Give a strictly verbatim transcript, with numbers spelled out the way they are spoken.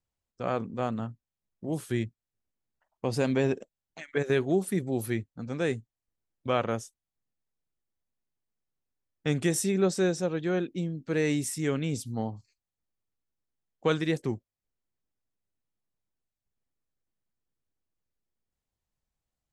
Da- Dana. Goofy. O sea, en vez de, en vez de Goofy, Buffy. ¿Entendéis? Barras. ¿En qué siglo se desarrolló el impresionismo? ¿Cuál dirías tú?